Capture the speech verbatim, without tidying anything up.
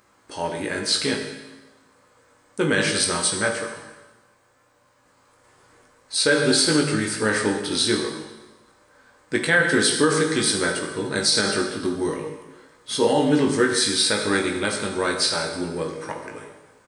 poly and skin. The mesh is now symmetrical. Set the symmetry threshold to zero. The character is perfectly symmetrical and centered to the world, so all middle vertices separating left and right side will weld properly.